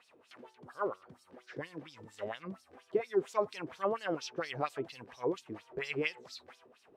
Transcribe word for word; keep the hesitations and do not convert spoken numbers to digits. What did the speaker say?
Where we win? Get your fucking pronouns straight, Huffington Post, you bigots.